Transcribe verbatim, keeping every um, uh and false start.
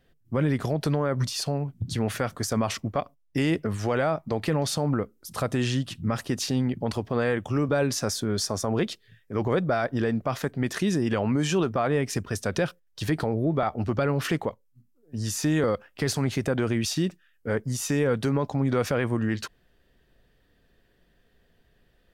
Voilà les grands tenants et aboutissants qui vont faire que ça marche ou pas. Et voilà dans quel ensemble stratégique, marketing, entrepreneurial, global ça, se, ça s'imbrique. Et donc en fait, bah, il a une parfaite maîtrise et il est en mesure de parler avec ses prestataires, qui fait qu'en gros, bah, on ne peut pas l'enfler, quoi. Il sait euh, quels sont les critères de réussite, euh, il sait euh, demain comment il doit faire évoluer le truc.